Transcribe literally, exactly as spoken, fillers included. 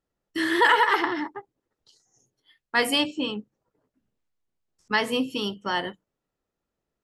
Mas enfim, mas enfim, Clara.